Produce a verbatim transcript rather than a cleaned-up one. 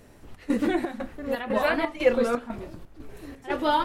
Era buono? Bisogna dirlo. Era buono?